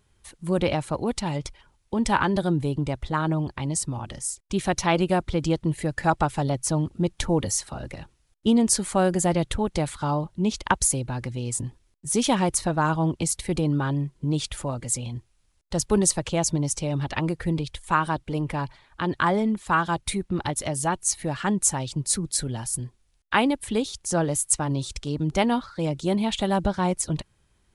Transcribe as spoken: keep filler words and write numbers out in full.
wurde er verurteilt, unter anderem wegen der Planung eines Mordes. Die Verteidiger plädierten für Körperverletzung mit Todesfolge. Ihnen zufolge sei der Tod der Frau nicht absehbar gewesen. Sicherheitsverwahrung ist für den Mann nicht vorgesehen. Das Bundesverkehrsministerium hat angekündigt, Fahrradblinker an allen Fahrradtypen als Ersatz für Handzeichen zuzulassen. Eine Pflicht soll es zwar nicht geben, dennoch reagieren Hersteller bereits und